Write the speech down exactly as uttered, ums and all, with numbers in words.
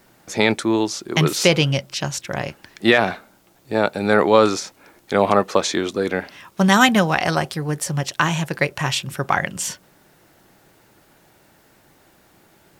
with hand tools. It and was, fitting it just right. Yeah, yeah. And there it was, you know, one hundred plus years later. Well, now I know why I like your wood so much. I have a great passion for barns.